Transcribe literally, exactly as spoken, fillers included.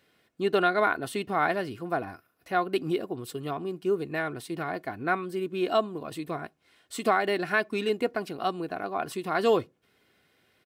Như tôi nói các bạn là suy thoái là gì? Không phải là theo cái định nghĩa của một số nhóm nghiên cứu ở Việt Nam là suy thoái cả năm giê đê pê âm được gọi suy thoái. Suy thoái đây là hai quý liên tiếp tăng trưởng âm người ta đã gọi là suy thoái rồi.